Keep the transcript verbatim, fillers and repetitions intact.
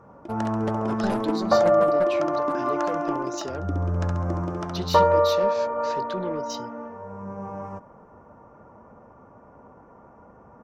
Après deux ans seulement d'études à l'école paroissiale, Gigi Petcheff fait tous les métiers.